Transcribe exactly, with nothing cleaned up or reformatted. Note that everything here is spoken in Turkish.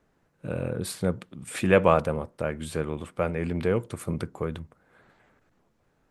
Ee, üstüne file badem hatta güzel olur. Ben elimde yoktu, fındık koydum.